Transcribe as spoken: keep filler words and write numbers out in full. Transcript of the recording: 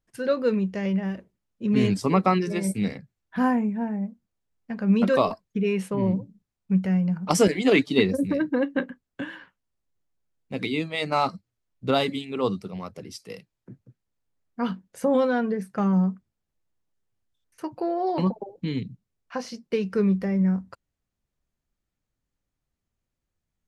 くつろぐみたいなイうメーん、ジそんな感じですね。ね。はいはい。なんかなん緑がか、綺麗うそん。うみたいな。あ、そうです。緑綺麗ですね。なんか有名なドライビングロードとかもあったりして、あ、そうなんですか。そここの、をこううん。走っていくみたいな。